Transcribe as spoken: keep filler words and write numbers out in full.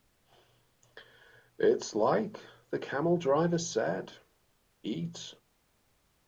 It's like the camel driver said, eat.